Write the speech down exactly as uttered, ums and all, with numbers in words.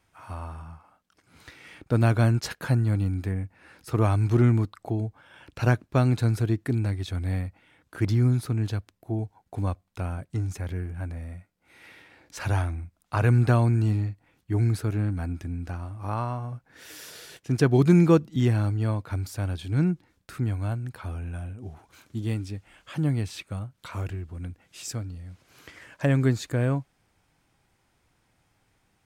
아, 떠나간 착한 연인들 서로 안부를 묻고 다락방 전설이 끝나기 전에 그리운 손을 잡고 고맙다 인사를 하네. 사랑, 아름다운 일, 용서를 만든다. 아, 진짜 모든 것 이해하며 감싸 안아주는 투명한 가을날 오후. 이게 이제 한영애 씨가 가을을 보는 시선이에요. 하영근 씨가요,